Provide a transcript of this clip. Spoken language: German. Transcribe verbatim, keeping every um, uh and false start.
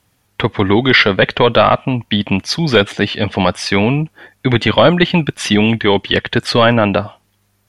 Topologische Vektordaten bieten zusätzlich Informationen über die räumlichen Beziehungen der Objekte zueinander.